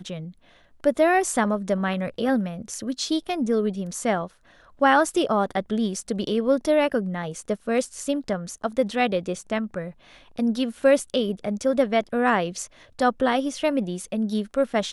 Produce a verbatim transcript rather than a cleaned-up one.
but there are some of the minor ailments which he can deal with himself, whilst he ought at least to be able to recognize the first symptoms of the dreaded distemper, and give first aid until the vet arrives to apply his remedies and give professional